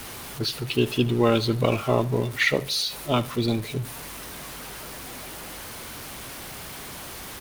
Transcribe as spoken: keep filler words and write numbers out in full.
was located where the Bal Harbour shops are presently.